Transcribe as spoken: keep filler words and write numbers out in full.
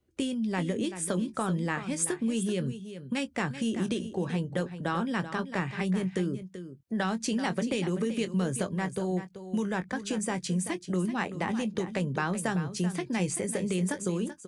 Tin là lợi ích sống còn là hết sức nguy hiểm, ngay cả khi ý định của hành động đó là cao cả hay nhân từ. Đó chính là vấn đề đối với việc mở rộng NATO. Một loạt các chuyên gia chính sách đối ngoại đã liên tục cảnh báo rằng chính sách này sẽ dẫn đến rắc rối.